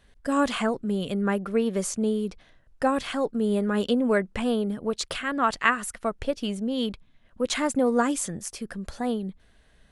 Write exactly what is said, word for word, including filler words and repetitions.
God help me in my grievous need. God help me in my inward pain, which cannot ask for pity's meed, which has no license to complain.